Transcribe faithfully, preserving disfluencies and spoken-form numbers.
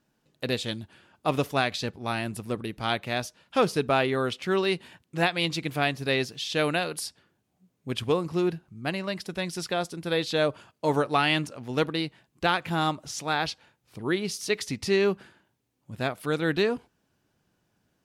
edition of the flagship Lions of Liberty podcast, hosted by yours truly. That means you can find today's show notes, which will include many links to things discussed in today's show, over at lionsofliberty.com slash 362. Without further ado,